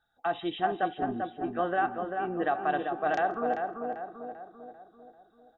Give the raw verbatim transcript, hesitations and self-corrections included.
a seixanta punts i caldrà tindrà per a superar-lo